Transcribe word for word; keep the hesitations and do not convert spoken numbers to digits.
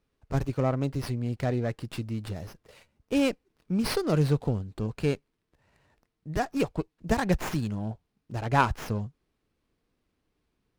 particolarmente sui miei cari vecchi C D jazz. E mi sono reso conto che da, io da ragazzino, da ragazzo,